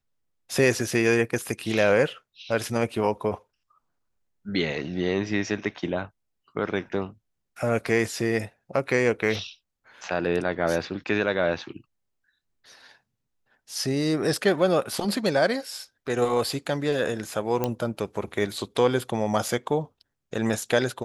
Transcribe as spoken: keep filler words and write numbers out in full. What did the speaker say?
Sí, sí, sí, yo diría que es tequila. A ver, a ver si no me equivoco. Bien, bien, sí es el tequila. Correcto. Ok, sí. Ok, ok. Sale del agave azul. ¿Qué es el agave azul? Sí, es que, bueno, son similares, pero sí cambia el sabor un tanto, porque el sotol es como más seco, el mezcal es